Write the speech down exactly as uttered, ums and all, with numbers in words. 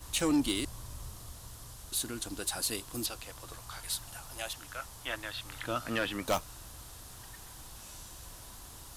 체온기 를 좀 더 자세히 분석해 보도록 하겠습니다. 안녕하십니까? 예, 안녕하십니까? 안녕하십니까?